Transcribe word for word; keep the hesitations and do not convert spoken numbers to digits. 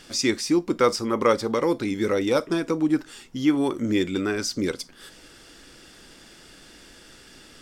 всех сил пытаться набрать обороты, и, вероятно, это будет его медленная смерть.